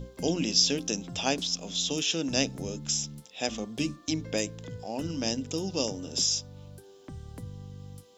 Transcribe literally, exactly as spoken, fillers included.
Only certain types of social networks have a big impact on mental wellness.